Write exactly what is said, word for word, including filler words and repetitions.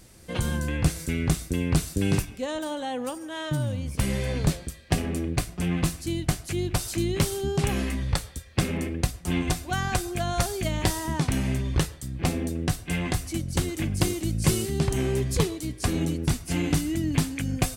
Girl, all I run now is you. Choo, choo, choo. Wow, oh yeah. Choo, choo, choo, choo, choo, choo, choo, choo, choo.